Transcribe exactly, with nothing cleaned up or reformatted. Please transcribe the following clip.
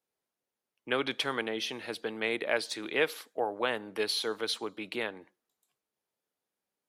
No determination has been made as to if or when this service would begin.